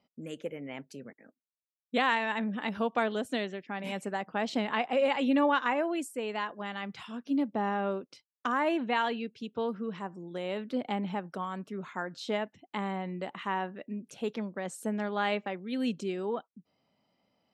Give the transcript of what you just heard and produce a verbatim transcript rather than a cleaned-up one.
naked in an empty room? Yeah, I, I'm, I hope our listeners are trying to answer that question. I, I, you know what? I always say that when I'm talking about, I value people who have lived and have gone through hardship and have taken risks in their life. I really do.